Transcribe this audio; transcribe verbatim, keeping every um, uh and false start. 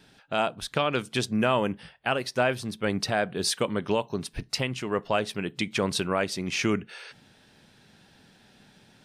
Uh, was kind of just known. Alex Davison's been tabbed as Scott McLaughlin's potential replacement at Dick Johnson Racing should